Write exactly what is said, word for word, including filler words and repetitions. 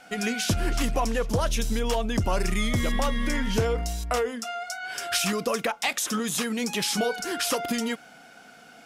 И лишь и по мне плачет Милан и Париж. Я модельер, эй. Шью только эксклюзивненький шмот, чтоб ты не